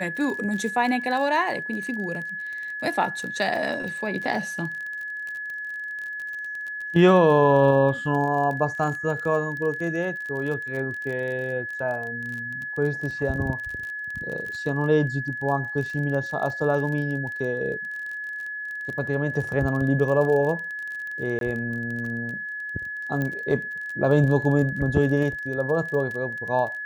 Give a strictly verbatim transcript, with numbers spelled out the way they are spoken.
Eh, più non ci fai neanche lavorare, quindi figurati. Come faccio? Cioè, fuori di testa. Io sono abbastanza d'accordo con quello che hai detto, io credo che cioè, mh, queste siano, eh, siano leggi tipo anche simili al sa- al salario minimo che, che praticamente frenano il libero lavoro e, mh, an- e la vendono come maggiori diritti dei lavoratori, però, però